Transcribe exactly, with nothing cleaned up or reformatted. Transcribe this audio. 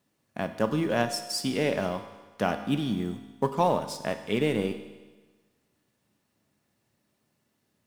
at w s c a l dot e d u or call us at eight eight eight,